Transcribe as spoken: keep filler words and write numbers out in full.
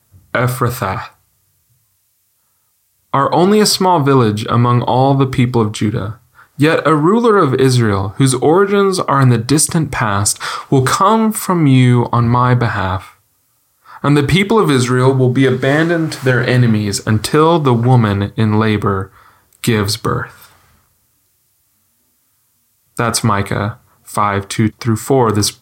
Ephrathah, are only a small village among all the people of Judah. Yet a ruler of Israel, whose origins are in the distant past, will come from you on my behalf. And the people of Israel will be abandoned to their enemies until the woman in labor gives birth. That's Micah five, two through four. This